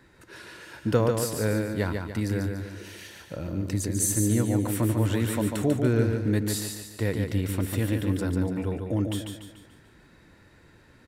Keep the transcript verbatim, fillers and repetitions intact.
Dort, äh, ja, ja, diese, äh, diese Inszenierung von Roger von Tobel mit der Idee von Feridun Zanoglu und